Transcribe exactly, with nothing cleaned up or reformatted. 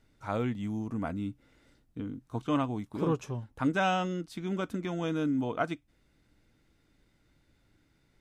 가을 이후를 많이 걱정을 하고 있고요. 그렇죠. 당장 지금 같은 경우에는 뭐 아직